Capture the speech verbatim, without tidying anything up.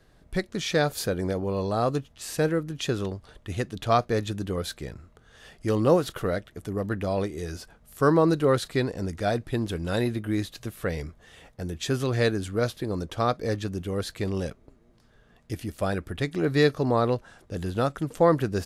Pick the shaft setting that will allow the center of the chisel to hit the top edge of the door skin. You'll know it's correct if the rubber dolly is firm on the door skin and the guide pins are ninety degrees to the frame, and the chisel head is resting on the top edge of the door skin lip. If you find a particular vehicle model that does not conform to this